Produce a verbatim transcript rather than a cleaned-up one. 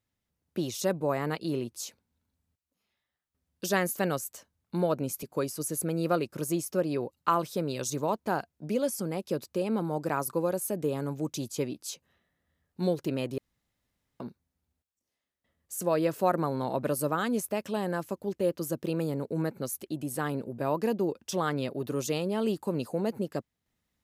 Piše Bojana Ilić. Ženstvenost, modnisti koji su se smenjivali kroz istoriju, alhemija života, bile su neke od tema mog razgovora sa Dejanom Vučićević. Multimedija. Svoje formalno obrazovanje stekla je na Fakultetu za primenjenu umetnost i dizajn u Beogradu, član je Udruženja likovnih umetnika